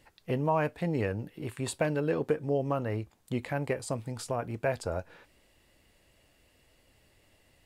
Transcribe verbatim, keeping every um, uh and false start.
In my opinion, if you spend a little bit more money, you can get something slightly better.